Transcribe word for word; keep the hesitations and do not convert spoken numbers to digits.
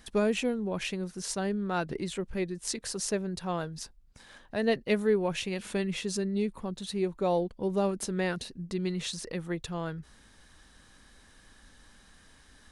Exposure and washing of the same mud is repeated six or seven times, and at every washing it furnishes a new quantity of gold, although its amount diminishes every time.